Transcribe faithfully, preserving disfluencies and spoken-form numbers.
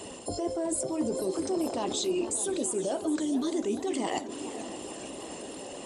Peppers பொழுதுபோக்கு தொலைக்காட்சி சுட சுட உங்கள் மனதை தொட.